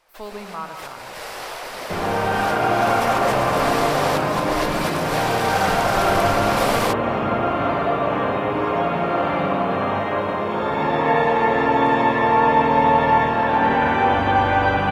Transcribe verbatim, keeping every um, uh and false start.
Fully modified.